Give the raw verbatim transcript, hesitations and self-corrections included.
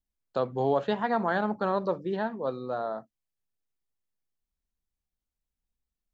طب هو في حاجة معينة ممكن أنضف بيها ولا؟